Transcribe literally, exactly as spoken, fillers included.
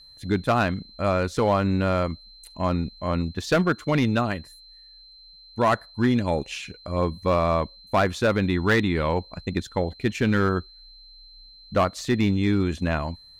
it's a good time. Uh, so on uh, on on December twenty-ninth, Brock Greenhalgh of uh, five seventy Radio, I think it's called Kitchener dot City News now,